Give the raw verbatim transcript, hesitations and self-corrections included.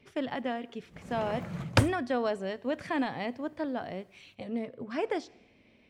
في القدر كيف صار انه تجوزت واتخنقت واتطلقت يعني، وهيدا